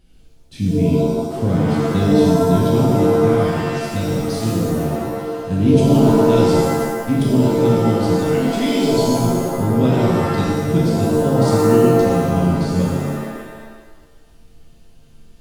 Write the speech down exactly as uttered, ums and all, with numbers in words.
To be Christ, there's no God that I'm sitting and each one that does it, each one that comes and says, I'm Jesus, or whatever, that puts the false anointing on himself.